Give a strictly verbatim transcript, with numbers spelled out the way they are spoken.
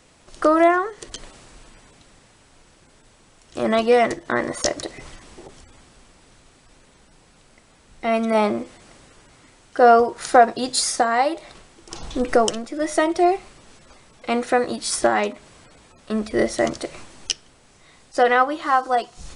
go down, and again on the center, and then go from each side and go into the center, and from each side into the center. So now we have like